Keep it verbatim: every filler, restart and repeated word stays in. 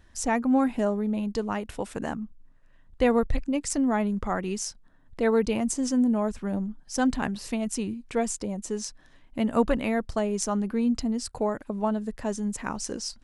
Sagamore Hill remained delightful for them. There were picnics and riding parties. There were dances in the North Room, sometimes fancy dress dances, and open-air plays on the green tennis court of one of the cousins' houses.